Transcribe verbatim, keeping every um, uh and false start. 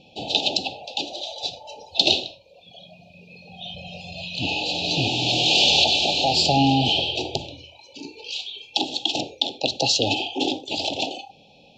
Pasang kertas ya.